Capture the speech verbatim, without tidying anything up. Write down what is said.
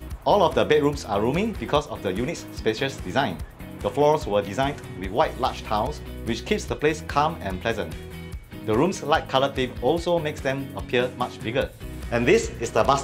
All of the bedrooms are roomy because of the unit's spacious design. The floors were designed with white large tiles, which keeps the place calm and pleasant. The room's light colour theme also makes them appear much bigger. And this is the master